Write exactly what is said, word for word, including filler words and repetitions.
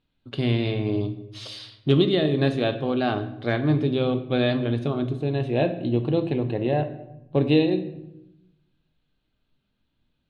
Que yo me iría de una ciudad poblada. Realmente yo, por ejemplo, en este momento estoy en una ciudad y yo creo que lo que haría, porque